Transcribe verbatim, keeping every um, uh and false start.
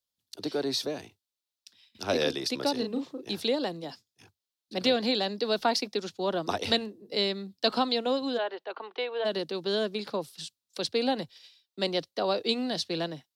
Og det gør det i Sverige. Har det, jeg læst det mig gør til. Det nu ja. I flere lande, ja. ja. Men det var en helt anden. Det var faktisk ikke det, du spurgte om. Nej. Men øhm, der kom jo noget ud af det. Der kom det ud af det. Det var bedre vilkår for, for spillerne. Men ja, der var jo ingen af spillerne,